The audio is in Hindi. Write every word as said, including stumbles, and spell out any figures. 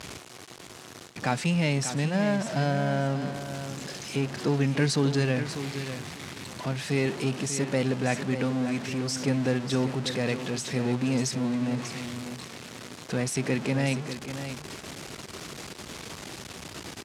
काफ़ी है इसमें ना, एक तो विंटर सोल्जर है और फिर एक इससे पहले ब्लैक विडो मूवी थी, उसके अंदर जो कुछ कैरेक्टर्स थे वो भी हैं इस मूवी में। तो ऐसे करके ना एक